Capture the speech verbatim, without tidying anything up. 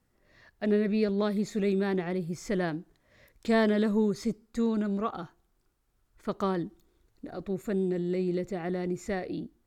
أن نبي الله سليمان عليه السلام كان له ستون امرأة، فقال: لأطوفن الليلة على نسائي